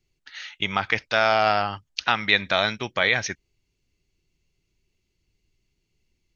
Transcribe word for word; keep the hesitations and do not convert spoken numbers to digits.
Y más que está ambientada en tu país, así